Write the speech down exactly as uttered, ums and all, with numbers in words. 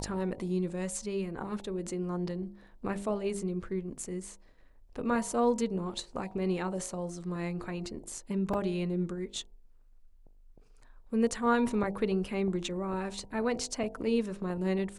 time at the university and afterwards in London, my follies and imprudences, but my soul did not, like many other souls of my acquaintance, embody and embrute. When the time for my quitting Cambridge arrived, I went to take leave of my learned